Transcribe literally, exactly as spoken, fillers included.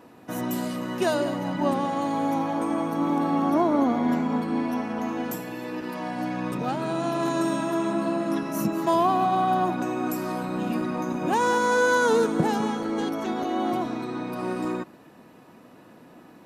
Go on once more. You open the door.